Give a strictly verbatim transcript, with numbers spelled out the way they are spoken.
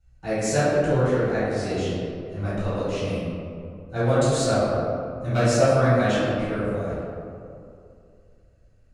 I accept the torture of accusation and my public shame. I want to suffer, and by suffering I shall be purified.